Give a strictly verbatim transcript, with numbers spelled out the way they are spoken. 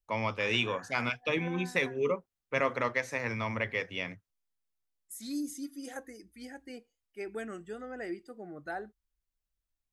como te digo. O sea, no estoy muy seguro, pero creo que ese es el nombre que tiene. Sí, sí, fíjate, fíjate que, bueno, yo no me la he visto como tal,